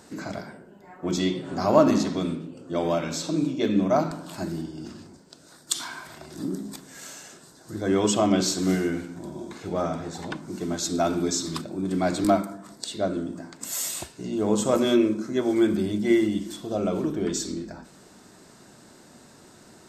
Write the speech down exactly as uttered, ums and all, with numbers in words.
가라. 오직 나와 내 집은 여호와를 섬기겠노라 하니. 우리가 여호수아 말씀을 교과해서 함께 말씀 나누고 있습니다. 오늘이 마지막 시간입니다. 이 여호수아는 크게 보면 네 개의 소단락으로 되어 있습니다.